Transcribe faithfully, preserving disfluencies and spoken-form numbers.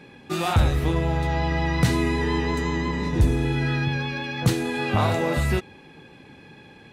I was